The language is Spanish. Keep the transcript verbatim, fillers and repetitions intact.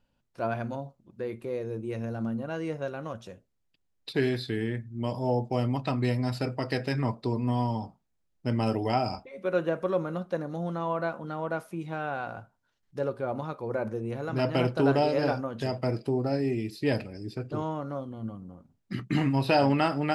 Trabajemos de que de diez de la mañana a diez de la noche. Sí, sí. Mo- O podemos también hacer paquetes nocturnos de madrugada. Sí, pero ya por lo menos tenemos una hora, una hora fija de lo que vamos a cobrar, de diez de la De mañana hasta las apertura, diez de la de, de noche. apertura y cierre, dices tú. No, no, no, no, no. O sea, No. una, una